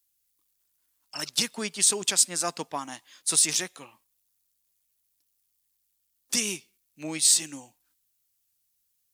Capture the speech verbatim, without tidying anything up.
Ale děkuji ti současně za to, Pane, co jsi řekl. Ty, můj synu,